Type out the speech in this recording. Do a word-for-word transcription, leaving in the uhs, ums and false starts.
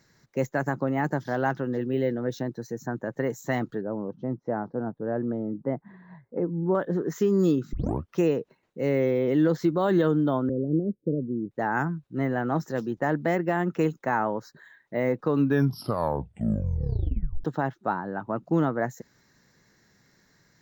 che è stata coniata fra l'altro nel millenovecentosessantatré, sempre da uno scienziato naturalmente, e vuol- significa che eh, lo si voglia o no, nella nostra vita, nella nostra vita alberga anche il caos eh, condensato, farfalla. Qualcuno avrà